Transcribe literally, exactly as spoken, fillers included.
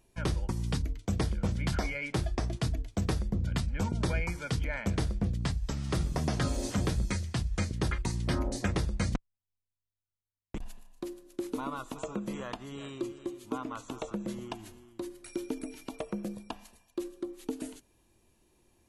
simple to recreate a new wave of jazz. Mama Susufi Adi, Mama Susufi.